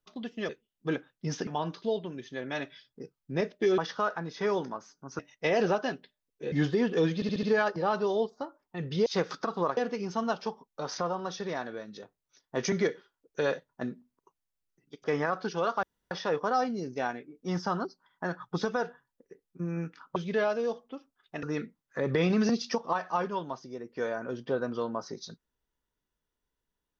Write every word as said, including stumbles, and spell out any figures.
mantıklı düşünüyorum. Böyle insan, mantıklı olduğunu düşünüyorum. Yani e, net bir başka hani şey olmaz. Nasıl? Eğer zaten e, yüzde yüz özgür ira- irade olsa hani bir şey fıtrat olarak bir yerde insanlar çok e, sıradanlaşır yani bence. Yani çünkü e, hani yani yaratılış olarak aşağı yukarı aynıyız yani insanız. Yani bu sefer m, özgür irade yoktur. Yani diyeyim, e, beynimizin içi çok a- aynı olması gerekiyor yani özgür irademiz olması için.